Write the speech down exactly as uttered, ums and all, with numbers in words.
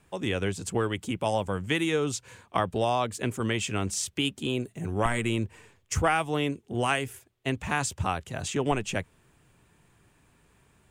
all the others. It's where we keep all of our videos, our blogs, information on speaking and writing, traveling, life, and past podcasts. You'll want to check